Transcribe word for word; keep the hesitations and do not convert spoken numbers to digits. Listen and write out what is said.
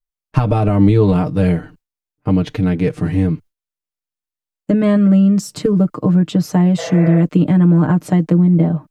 How about our mule out there? How much can I get for him? The man leans to look over Josiah's shoulder at the animal outside the window.